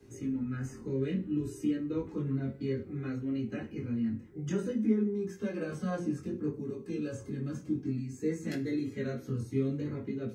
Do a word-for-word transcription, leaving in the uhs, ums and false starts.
más joven, luciendo con una piel más bonita y radiante. Yo soy piel mixta grasa, así es que procuro que las cremas que utilice sean de ligera absorción, de rápida absorción.